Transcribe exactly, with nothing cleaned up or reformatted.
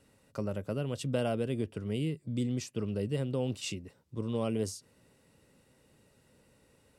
dakikalara kadar maçı berabere götürmeyi bilmiş durumdaydı. Hem de on kişiydi. Bruno Alves